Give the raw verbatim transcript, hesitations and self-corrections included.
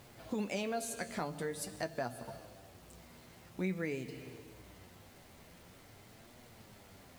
whom Amos encounters at Bethel. We read,